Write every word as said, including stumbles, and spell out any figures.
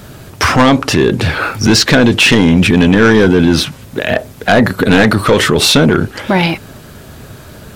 prompted this kind of change in an area that is ag- an agricultural center. Right.